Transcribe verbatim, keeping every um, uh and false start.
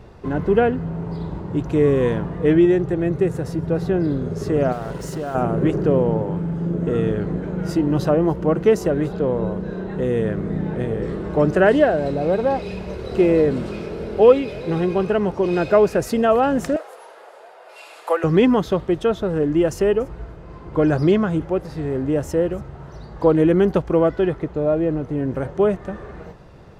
natural y que evidentemente esta situación se ha, se ha visto, eh, si no sabemos por qué, se ha visto eh, eh, contrariada. La verdad que hoy nos encontramos con una causa sin avance, con los mismos sospechosos del día cero, con las mismas hipótesis del día cero, con elementos probatorios que todavía no tienen respuesta.